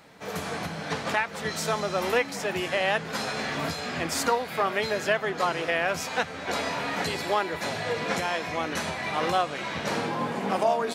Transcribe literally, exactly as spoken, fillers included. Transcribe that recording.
Captured some of the licks that he had and stole from him, as everybody has. He's wonderful. The guy is wonderful. I love him. I've always